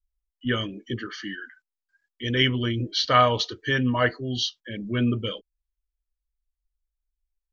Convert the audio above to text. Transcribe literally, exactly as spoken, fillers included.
Young interfered, enabling Styles to pin Michaels and win the belt.